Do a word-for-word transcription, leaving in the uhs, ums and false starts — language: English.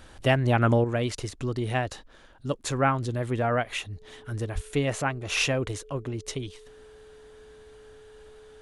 Then the animal raised his bloody head, looked around in every direction, and in a fierce anger showed his ugly teeth.